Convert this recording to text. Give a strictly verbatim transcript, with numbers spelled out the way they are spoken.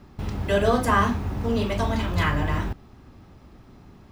โดโดจ๊ะพรุ่งนี้ไม่ต้องมาทำงานแล้วนะ